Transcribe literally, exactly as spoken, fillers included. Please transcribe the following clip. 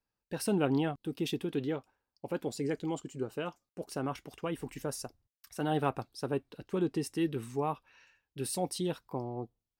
Personne ne va venir toquer chez toi et te dire « En fait, on sait exactement ce que tu dois faire. Pour que ça marche pour toi, il faut que tu fasses ça. » Ça n'arrivera pas. Ça va être à toi de tester, de voir, de sentir quand